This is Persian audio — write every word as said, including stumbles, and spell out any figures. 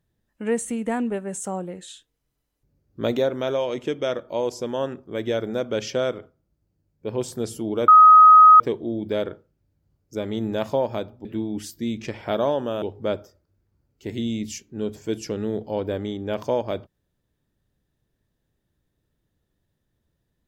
رسیدن به وصالش. مگر ملائکه بر آسمان وگرنه بشر، به حسن صورت او در زمین نخواهد بود. دوستی که حرام صحبت، که هیچ نطفه چنو آدمی نخواهد.